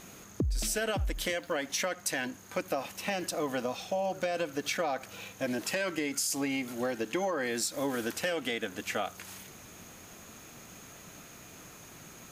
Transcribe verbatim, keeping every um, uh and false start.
To set up the Camp-Rite truck tent, put the tent over the whole bed of the truck and the tailgate sleeve where the door is over the tailgate of the truck.